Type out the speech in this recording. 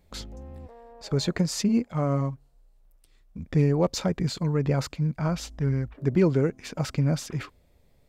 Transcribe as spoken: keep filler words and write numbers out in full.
So as you can see, uh, the website is already asking us, the, the builder is asking us if